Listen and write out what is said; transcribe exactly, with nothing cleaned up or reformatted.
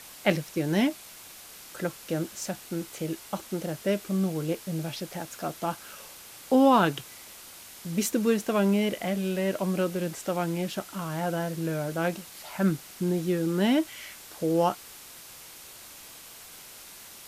ellevte juni klokken sytten til atten tretti på Nordli Universitetsgata. Og hvis du bor i Stavanger eller området rundt Stavanger, så er jeg der lørdag femtende juni på